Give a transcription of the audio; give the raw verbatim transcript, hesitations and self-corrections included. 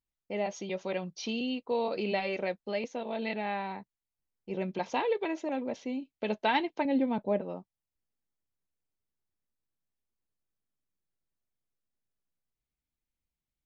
Era si yo fuera un chico y la irreplaceable era irreemplazable, parece algo así. Pero estaba en español, yo me acuerdo.